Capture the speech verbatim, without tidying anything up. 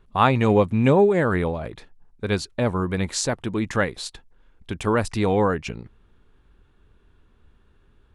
I know of no aerolite that has ever been acceptably traced to terrestrial origin.